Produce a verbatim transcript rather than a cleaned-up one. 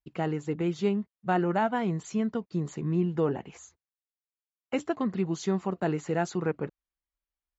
tropicales de Beijing, valorada en ciento quince mil dólares. Esta contribución fortalecerá su repertorio